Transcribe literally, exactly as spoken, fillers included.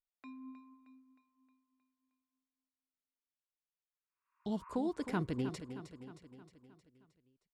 Or called the company to